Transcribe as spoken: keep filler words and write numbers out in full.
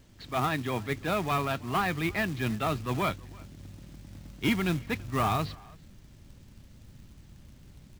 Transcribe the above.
behind your Victor while that lively engine does the work. Even in thick grass,